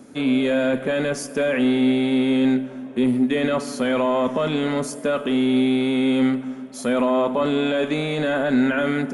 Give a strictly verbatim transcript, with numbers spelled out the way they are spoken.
إياك نستعين اهدنا الصراط المستقيم صراط الذين أنعمت